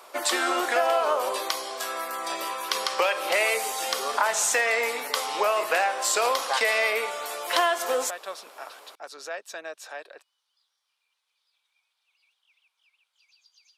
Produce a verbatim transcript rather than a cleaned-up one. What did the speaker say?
to go. But hey, I say, well that's okay. zweitausendacht, also seit seiner Zeit als